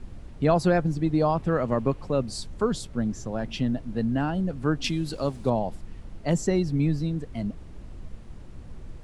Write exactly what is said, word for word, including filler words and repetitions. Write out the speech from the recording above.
He also happens to be the author of our book club's first spring selection, The Nine Virtues of Golf, Essays, Musings, and